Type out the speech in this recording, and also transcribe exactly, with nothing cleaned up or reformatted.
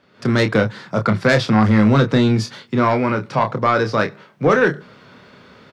to make a, a confession on here. And one of the things, you know, I want to talk about is like, what are